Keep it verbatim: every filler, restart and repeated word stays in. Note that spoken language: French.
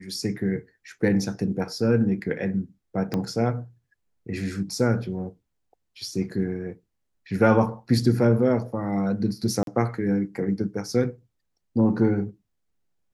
je sais que je plais à une certaine personne et qu'elle pas tant que ça, et je joue de ça, tu vois. Je sais que je vais avoir plus de faveur, enfin, de, de sa part que- qu'avec d'autres personnes. Donc, euh,